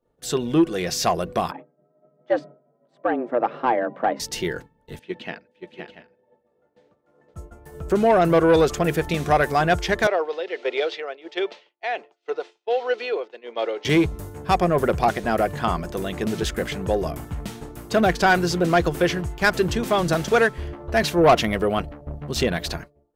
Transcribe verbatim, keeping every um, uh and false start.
absolutely a solid buy. Just spring for the higher price tier if you can. If you can. For more on Motorola's twenty fifteen product lineup, check out our related videos here on YouTube. And for the full review of the new Moto G, hop on over to pocket now dot com at the link in the description below. Till next time, this has been Michael Fisher, Captain Two Phones on Twitter. Thanks for watching, everyone. We'll see you next time.